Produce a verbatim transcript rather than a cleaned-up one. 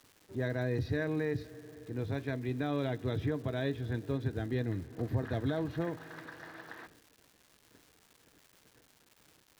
y agradecerles que nos hayan brindado la actuación. Para ellos entonces también un, un fuerte aplauso.